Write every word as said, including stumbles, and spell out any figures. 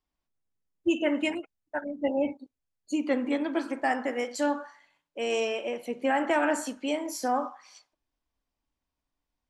Sí, te entiendo perfectamente en esto. Sí, te entiendo perfectamente. De hecho, eh, efectivamente, ahora sí pienso.